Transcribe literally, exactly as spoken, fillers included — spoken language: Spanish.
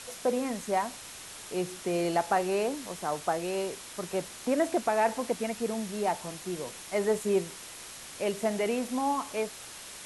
experiencia, este, la pagué, o sea, o pagué, porque tienes que pagar porque tiene que ir un guía contigo. Es decir, el senderismo es